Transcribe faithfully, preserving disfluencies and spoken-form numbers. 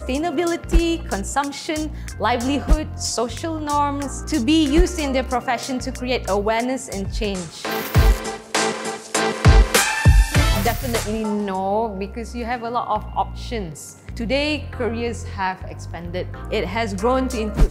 sustainability, consumption, livelihood, social norms to be used in their profession to create awareness and change? Definitely no, because you have a lot of options. Today, careers have expanded. It has grown to include